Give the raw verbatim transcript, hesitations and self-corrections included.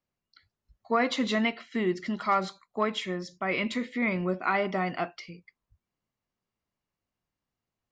Goitrogenic foods can cause goitres by interfering with iodine uptake.